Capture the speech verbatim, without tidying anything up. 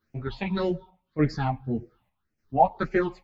signal, for example, water filter